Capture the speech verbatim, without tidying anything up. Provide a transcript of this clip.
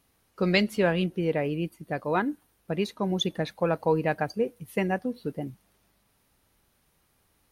Konbentzio aginpidera iritsitakoan, Parisko Musika Eskolako irakasle izendatu zuten.